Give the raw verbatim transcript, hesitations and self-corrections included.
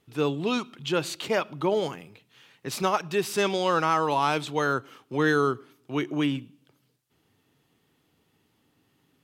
the loop just kept going. It's not dissimilar in our lives where, where we, we